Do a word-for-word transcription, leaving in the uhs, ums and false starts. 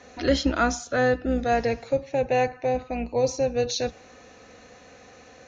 Im nördlichen Ostalpen war der Kupferbergbau von großer wirtschaftlicher